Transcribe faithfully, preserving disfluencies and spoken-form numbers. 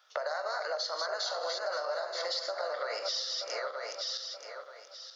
Esperava la setmana següent de la gran festa dels Reis. I els Reis. I els Reis.